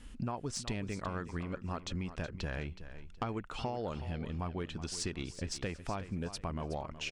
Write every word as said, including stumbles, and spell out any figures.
Notwithstanding our agreement not to meet that day, I would call on him in my way to the city and stay five minutes by my watch.